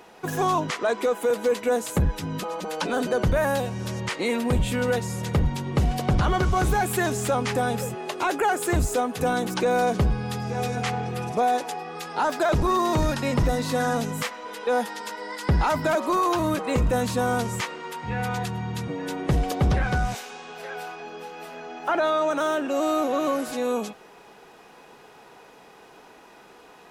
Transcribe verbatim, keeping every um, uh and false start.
Like your favorite dress, and I'm the bed in which you rest. I'm a bit possessive sometimes, aggressive sometimes, girl, but I've got good intentions, yeah. I've got good intentions, yeah. I don't wanna lose you.